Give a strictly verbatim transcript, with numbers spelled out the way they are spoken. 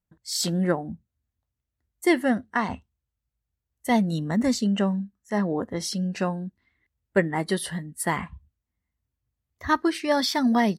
形容这份爱在你们的心中，在我的心中本来就存在，它不需要向外